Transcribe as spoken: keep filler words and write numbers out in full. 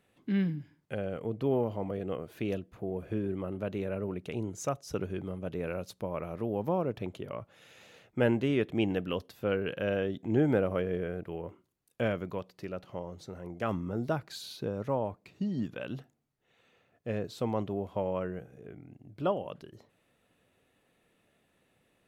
Mm. Uh, och då har man ju något fel på hur man värderar olika insatser och hur man värderar att spara råvaror, tänker jag. Men det är ju ett minne blott, för uh, numera har jag ju då övergått till att ha en sån här gammeldags uh, rakhyvel uh, som man då har uh, blad i.